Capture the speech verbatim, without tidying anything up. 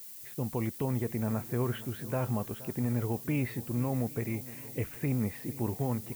των πολιτών για την αναθεώρηση του συντάγματος και την ενεργοποίηση του νόμου περί ευθύνης υπουργών και